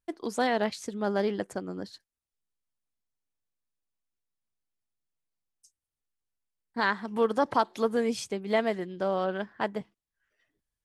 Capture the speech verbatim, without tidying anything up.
uzay araştırmalarıyla tanınır. Ha, burada patladın işte bilemedin doğru. Hadi.